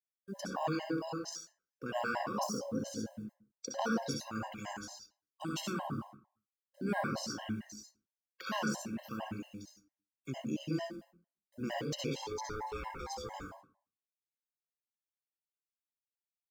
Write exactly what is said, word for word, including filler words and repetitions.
meditation